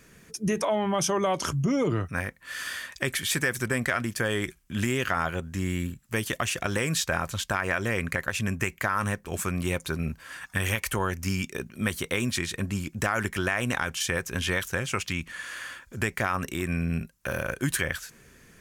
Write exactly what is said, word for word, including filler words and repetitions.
dit allemaal maar zo laten gebeuren. Nee, ik zit even te denken aan die twee leraren die, weet je, als je alleen staat, dan sta je alleen. Kijk, als je een decaan hebt of een, je hebt een, een rector die het met je eens is en die duidelijke lijnen uitzet en zegt, hè, zoals die decaan in uh, Utrecht.